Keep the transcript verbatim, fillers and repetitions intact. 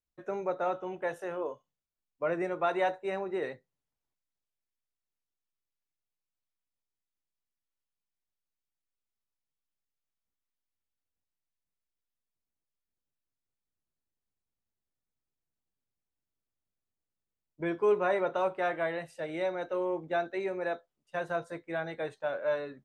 तुम बताओ, तुम कैसे हो? बड़े दिनों बाद याद किए हैं मुझे। बिल्कुल भाई, बताओ क्या गाइडेंस चाहिए। मैं तो जानते ही हो, मेरा छह साल से किराने का स्टा- अ,